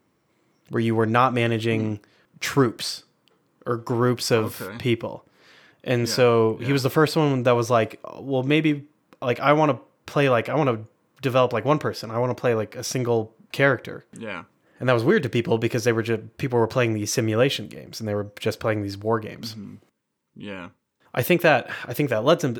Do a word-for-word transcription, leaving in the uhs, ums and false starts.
where you were not managing mm. troops or groups of okay. people. And yeah, so yeah. he was the first one that was like, well, maybe like I want to play like I want to develop like one person. I want to play like a single character. Yeah. And that was weird to people because they were just people were playing these simulation games and they were just playing these war games. Mm-hmm. Yeah. I think that I think that led them